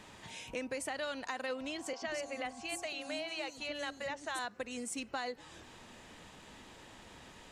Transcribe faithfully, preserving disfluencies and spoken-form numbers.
Empezaron a reunirse ya desde las siete y media aquí en la plaza principal.